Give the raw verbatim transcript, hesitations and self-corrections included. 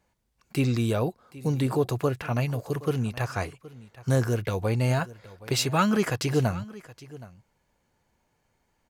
दिल्लीयाव उन्दै गथ'फोर थानाय नखरफोरनि थाखाय नोगोर दावबायनाया बेसेबां रैखाथि गोनां?